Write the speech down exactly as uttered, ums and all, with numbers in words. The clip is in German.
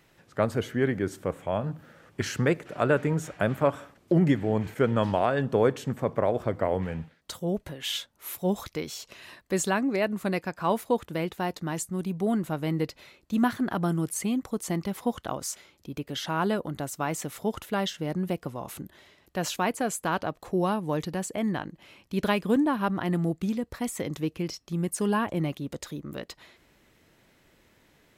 Das ist ein ganz schwieriges Verfahren. Es schmeckt allerdings einfach ungewohnt für einen normalen deutschen Verbrauchergaumen. Tropisch, fruchtig. Bislang werden von der Kakaofrucht weltweit meist nur die Bohnen verwendet. Die machen aber nur zehn Prozent der Frucht aus. Die dicke Schale und das weiße Fruchtfleisch werden weggeworfen. Das Schweizer Start-up Coa wollte das ändern. Die drei Gründer haben eine mobile Presse entwickelt, die mit Solarenergie betrieben wird.